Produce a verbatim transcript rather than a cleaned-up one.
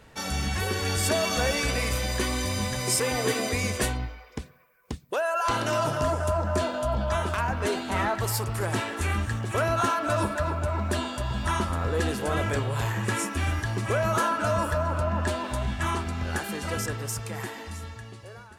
So lady, sing with me. Well, I know I may have a surprise. Well, I know uh, ladies wanna be wise. Well, I know life is just a disguise.